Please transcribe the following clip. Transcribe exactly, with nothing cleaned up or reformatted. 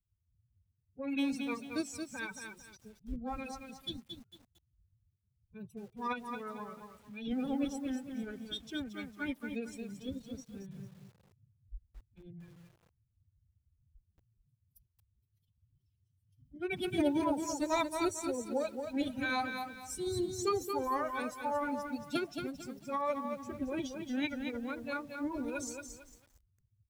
What it is about this passage that you want us to see and to apply to our lives. May your Holy Spirit be our teacher, and I pray for this in Jesus' name. Amen. I'm going to give you a little synopsis of what we have seen so far as far as the judgments of God and the tribulation period. I'm going to run down through this.